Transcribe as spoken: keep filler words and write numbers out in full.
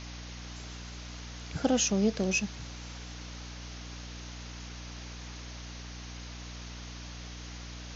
Хорошо, я тоже.